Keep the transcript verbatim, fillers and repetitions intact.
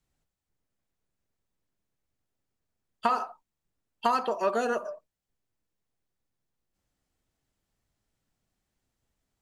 हाँ हाँ, तो अगर